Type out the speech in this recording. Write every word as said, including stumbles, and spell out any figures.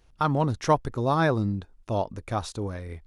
"I'm on a tropical island," thought the castaway.